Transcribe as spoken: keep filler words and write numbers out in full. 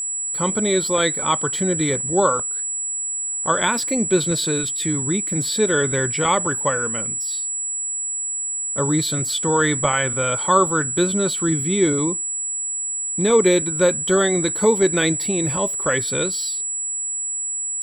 Companies like Opportunity at Work are asking businesses to reconsider their job requirements. A recent story by the Harvard Business Review noted that during the COVID nineteen health crisis,